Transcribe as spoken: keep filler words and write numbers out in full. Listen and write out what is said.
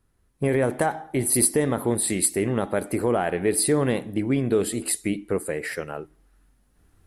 In realtà il sistema consiste in una particolare versione di Windows X P Professional.